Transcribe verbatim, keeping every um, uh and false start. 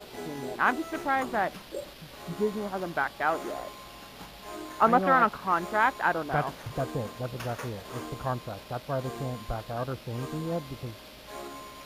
I'm just surprised that Disney hasn't backed out yet. Unless they're on a contract, I don't know. That's, that's it. That's exactly it. It's the contract. That's why they can't back out or say anything yet, because